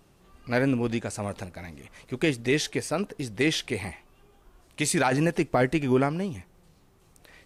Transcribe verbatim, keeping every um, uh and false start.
नरेंद्र मोदी का समर्थन करेंगे, क्योंकि इस देश के संत इस देश के हैं, किसी राजनीतिक पार्टी के गुलाम नहीं है।